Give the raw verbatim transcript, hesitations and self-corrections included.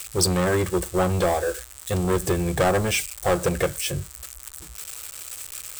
was married with one daughter, and lived in Garmisch-Partenkirchen.